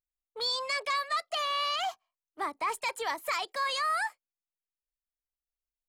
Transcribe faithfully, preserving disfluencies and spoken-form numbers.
みんな頑張って！私たちは最高よ！